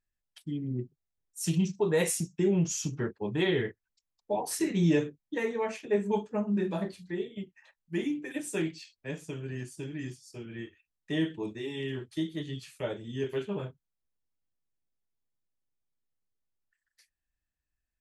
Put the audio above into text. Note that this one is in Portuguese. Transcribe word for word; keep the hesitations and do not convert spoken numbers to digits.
que se a gente pudesse ter um superpoder, qual seria? E aí eu acho que levou para um debate bem, bem interessante, né? Sobre, sobre isso, sobre ter poder, o que que a gente faria. Pode falar.